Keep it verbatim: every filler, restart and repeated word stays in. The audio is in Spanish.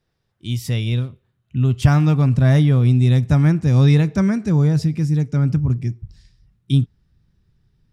y seguir luchando contra ello indirectamente o directamente. Voy a decir que es directamente porque